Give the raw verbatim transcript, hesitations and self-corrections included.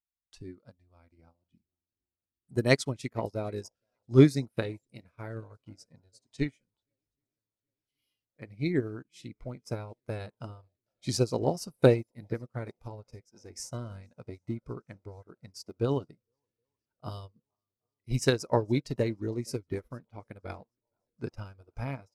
to a new ideology. The next one she calls out is losing faith in hierarchies and institutions. And here she points out that um, she says a loss of faith in democratic politics is a sign of a deeper and broader instability. Um, he says, are we today really so different, talking about the time of the past,